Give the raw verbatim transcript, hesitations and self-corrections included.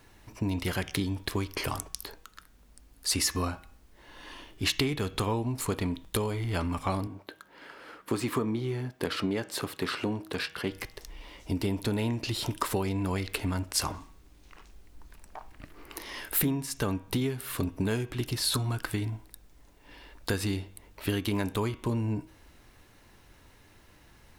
in der Gegend, wo ich gelandet. Es ist wahr. Ich stehe da droben vor dem Tal am Rand, wo sie vor mir der schmerzhafte Schlund erstreckt, in den unendlichen Qualen neu kommen zusammen. Finster und tief und nöblig ist Sommer gewesen, dass ich, wie ich gegen einen Talbund